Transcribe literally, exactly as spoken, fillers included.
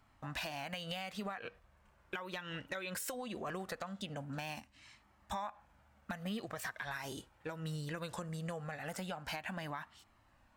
แพ้ในแง่ที่ว่าเรายังเรายังสู้อยู่ว่าลูกจะต้องกินนมแม่เพราะมันไม่มีอุปสรรคอะไรเรามีเราเป็นคนมีนมมาแล้วเราจะยอมแพ้ทำไมวะ